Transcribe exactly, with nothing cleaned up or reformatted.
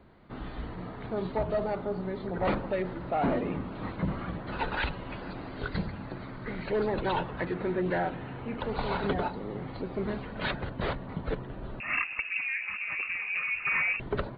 From Fort Belknap Preservation of White Clay Society. Well, no, no, I did something bad. You took something else. Just something.